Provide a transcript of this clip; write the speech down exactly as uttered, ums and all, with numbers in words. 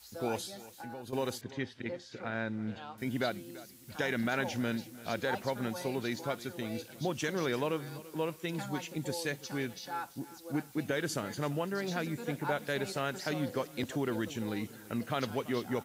Of course, involves a lot of statistics and thinking about data management, uh, data provenance, all of these types of things. More generally, a lot of a lot of things which intersect with, with with data science. And I'm wondering how you think about data science, how you got into it originally, and kind of what your your